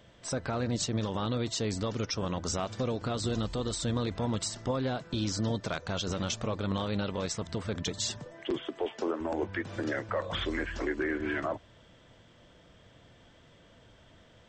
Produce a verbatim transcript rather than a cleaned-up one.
Sakalinić i Milovanovića iz dobro čuvanog zatvora ukazuje na to da su imali pomoć s polja i iznutra, kaže za naš program novinar Vojislav Tufekdžić. Tu se postavlja mnogo pitanja kako su mislili da izađe na